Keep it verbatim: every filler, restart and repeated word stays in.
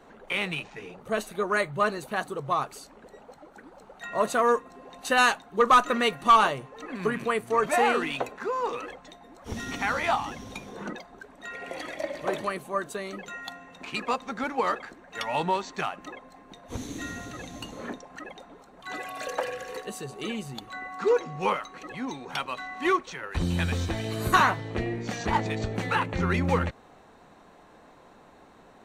anything. Press the correct button is passed through the box. Oh, chat, we're, chat, we're about to make pie. Hmm, three point one four. Very good. Carry on. three point one four. Keep up the good work. You're almost done. This is easy. Good work. You have a future in chemistry. Ha! Satisfactory work.